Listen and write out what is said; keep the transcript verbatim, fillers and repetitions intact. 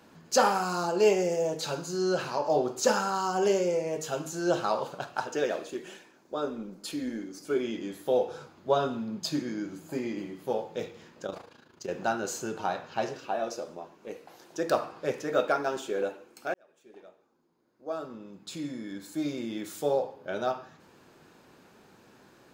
炸裂陈之豪哦，炸裂陈之豪，这个有趣。One two three four, one two three four， 哎，这简单的四拍，还是还有什么？哎，这个哎，这个刚刚学的，很有趣这个。One two three four， 然后。